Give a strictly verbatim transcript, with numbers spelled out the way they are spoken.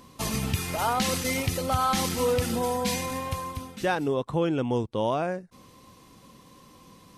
Cha nụ khôi là mù tối